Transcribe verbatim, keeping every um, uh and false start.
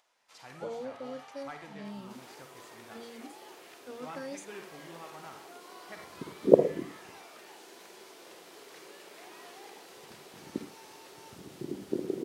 잘못이라고 바이든 대통령은 지적했습니다. 또한 핵을 보유하거나 핵